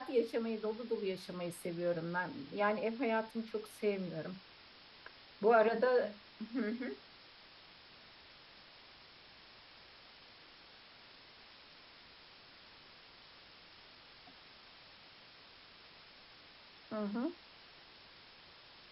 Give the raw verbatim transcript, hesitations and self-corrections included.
yaşamayı, dolu dolu yaşamayı seviyorum ben. Yani ev hayatını çok sevmiyorum. Bu arada hı hı, hı hı.